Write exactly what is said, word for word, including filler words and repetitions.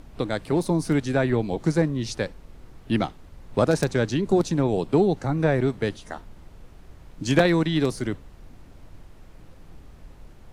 が共存する時代を目前にして、今私たちは人工知能をどう考えるべきか。時代をリードする